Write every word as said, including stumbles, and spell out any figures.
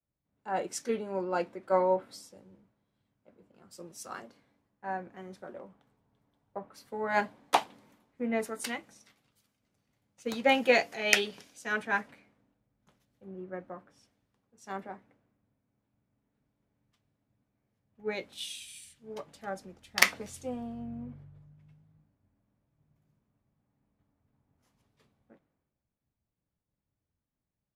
uh, excluding all like the golfs and everything else on the side. Um, and it's got a little box for uh, who knows what's next. So you then get a soundtrack in the red box, the soundtrack, which, what tells me the track listing?